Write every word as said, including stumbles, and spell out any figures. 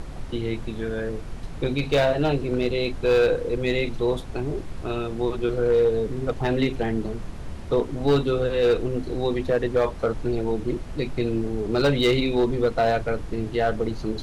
ये है कि जो है, क्योंकि क्या है ना कि मेरे एक मेरे एक दोस्त हैं, वो जो है मतलब फैमिली फ्रेंड हैं, तो वो जो है उन वो बेचारे जॉब करते हैं वो भी, लेकिन मतलब यही वो भी बताया करते हैं कि यार बड़ी समस्या